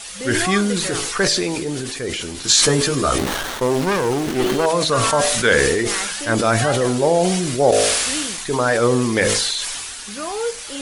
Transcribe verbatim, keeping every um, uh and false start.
refused a pressing invitation to stay to lunch, although it was a hot day and I had a long walk to my own mess.